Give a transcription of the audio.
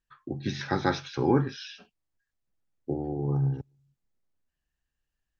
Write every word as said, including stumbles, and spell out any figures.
O que isso faz às pessoas? O,